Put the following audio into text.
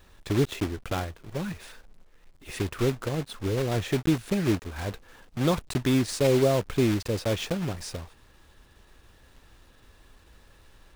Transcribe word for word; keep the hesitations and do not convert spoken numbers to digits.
To which he replied, "Wife, if it were God's will, I should be very glad not to be so well pleased as I show myself."